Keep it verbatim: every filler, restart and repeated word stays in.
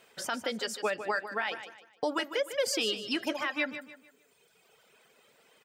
something just wouldn't work right. Well, with this machine, you can have your